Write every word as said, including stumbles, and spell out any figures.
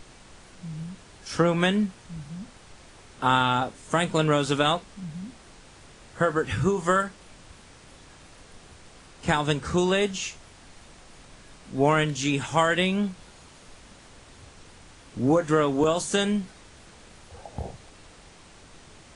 mm-hmm. Truman, mm-hmm. uh, Franklin Roosevelt, mm-hmm. Herbert Hoover, Calvin Coolidge, Warren G. Harding, Woodrow Wilson,